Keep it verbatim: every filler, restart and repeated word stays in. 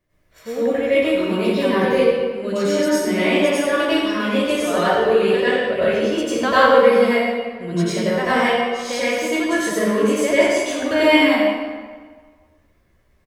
Food critic होने के नाते मुझे उस नए रेस्तरां के खाने के स्वाद को लेकर बड़ी ही चिंता हो रही है। मुझे लगता है शेफ से कुछ ज़रूरी स्टेप्स छूट गए हैं।